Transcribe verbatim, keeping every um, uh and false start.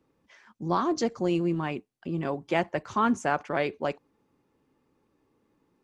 Logically, we might, you know, get the concept, right? Like